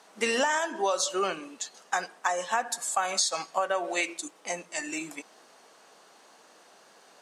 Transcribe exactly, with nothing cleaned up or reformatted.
The land was ruined, and I had to find some other way to earn a living.